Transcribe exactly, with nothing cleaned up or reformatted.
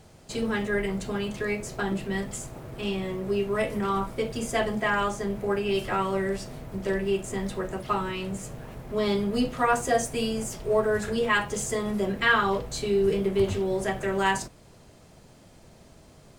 two hundred twenty-three expungements, and we've written off fifty-seven thousand forty-eight dollars and thirty-eight cents worth of fines. When we process these orders, we have to send them out to individuals at their last